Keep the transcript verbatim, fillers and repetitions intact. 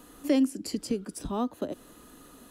Thanks to TikTok for